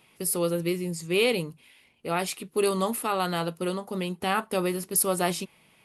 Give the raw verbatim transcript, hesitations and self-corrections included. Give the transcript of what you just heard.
pessoas às vezes verem, eu acho que por eu não falar nada, por eu não comentar, talvez as pessoas achem